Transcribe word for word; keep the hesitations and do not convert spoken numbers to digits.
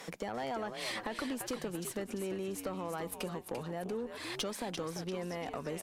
tak ďalej, ale ako by ste to vysvetlili z toho laického pohľadu, čo sa dozvieme o